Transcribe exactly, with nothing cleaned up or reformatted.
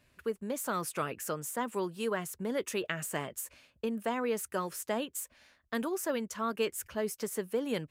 with missile strikes on several U S military assets in various Gulf states and also in targets close to civilian